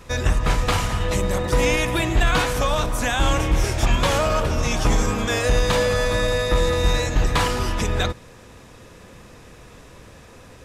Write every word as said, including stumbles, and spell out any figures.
And I bleed when I fall down. I'm only human. And I